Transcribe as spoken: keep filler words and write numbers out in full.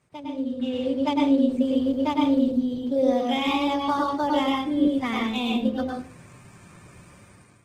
กะหรี่เอวิกะหรี่ซีวิกะหรี่ยีเกลือแร่และฟอสฟอรัสมีสารแอนติบอดี